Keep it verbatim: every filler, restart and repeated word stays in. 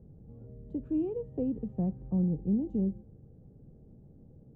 To create a fade effect on your images,